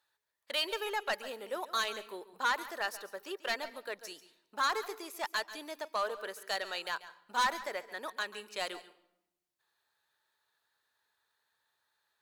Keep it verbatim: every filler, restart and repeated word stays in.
రెండు వేల పదిహేనులో ఆయనకు భారత రాష్ట్రపతి ప్రణబ్ ముఖర్జీ భారతదేశ అత్యున్నత పౌర పురస్కారమైన భారతరత్నను అందించారు.